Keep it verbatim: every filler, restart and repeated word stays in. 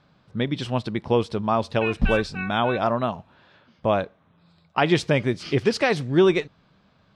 Maybe he just wants to be close to Miles Teller's place in Maui. I don't know. But I just think that if this guy's really getting...